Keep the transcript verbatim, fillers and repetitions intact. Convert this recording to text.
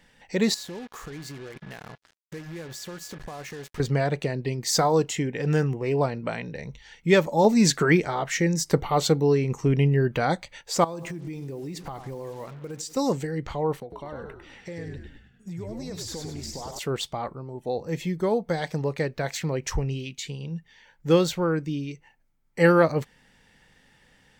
It is so crazy right now that you have Swords to Plowshares, Prismatic Ending, Solitude, and then Leyline Binding. You have all these great options to possibly include in your deck, Solitude being the least popular one, but it's still a very powerful card. And you only have so many slots for spot removal. If you go back and look at decks from like twenty eighteen, those were the era of